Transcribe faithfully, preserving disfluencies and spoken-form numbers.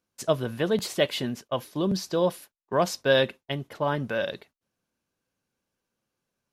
of the village sections of Flumsdorf, Grossberg and Kleinberg.